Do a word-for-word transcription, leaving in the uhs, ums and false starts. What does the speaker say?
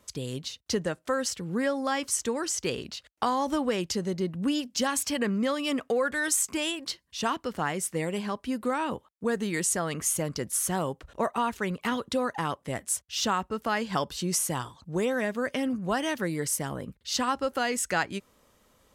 stage to the first real-life store stage, all the way to the did we just hit a million orders stage. Shopify's there to help you grow. Whether you're selling scented soap or offering outdoor outfits, Shopify helps you sell. Wherever and whatever you're selling, Shopify's got you